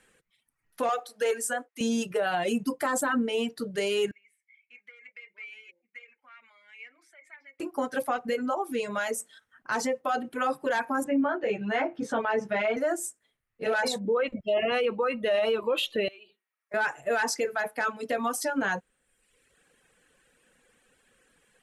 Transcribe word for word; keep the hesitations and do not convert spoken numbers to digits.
foto deles antiga, e do casamento deles, e dele bebê, e dele com a mãe. Eu não sei se a gente encontra foto dele novinho, mas a gente pode procurar com as irmãs dele, né? Que são mais velhas. Eu acho... É boa ideia, boa ideia, eu gostei. Eu, eu acho que ele vai ficar muito emocionado.